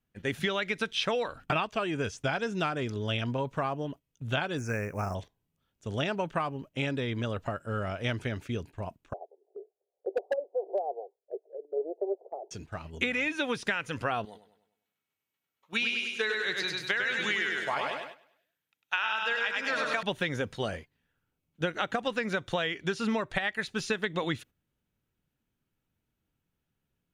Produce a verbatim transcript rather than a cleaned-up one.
They feel like it's a chore. And I'll tell you this, that is not a Lambo problem. That is a, well, it's a Lambo problem and a Miller Park or uh, AmFam Field pro- problem. It's a Franklin problem. Maybe it's a Wisconsin problem. It is a Wisconsin problem. We, there, it's, it's very weird. Why? Uh, there, I think there's a couple things at play. There are a couple things at play. This is more Packer specific, but we